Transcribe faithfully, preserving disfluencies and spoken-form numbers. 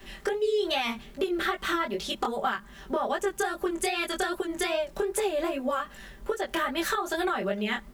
ก็นี่ไงดินพาดพาดอยู่ที่โต๊ะอ่ะบอกว่าจะเจอคุณเจจะเจอคุณเจคุณเจอะไรวะผู้จัดการไม่เข้าซะหน่อยวันเนี้ย